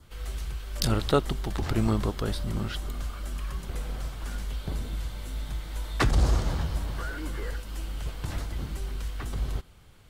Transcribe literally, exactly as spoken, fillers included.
Арта тупо по прямой попасть не может.